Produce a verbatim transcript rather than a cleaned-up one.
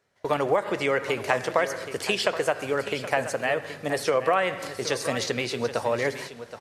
We're going to work with the European counterparts. The Taoiseach is at the European Council now. Minister O'Brien has just finished a meeting with the hauliers.